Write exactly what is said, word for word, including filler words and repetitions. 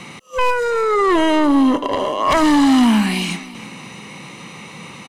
Ой.